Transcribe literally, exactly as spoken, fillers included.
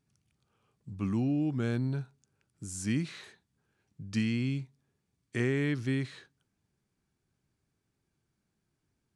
Blumen sich, die ewig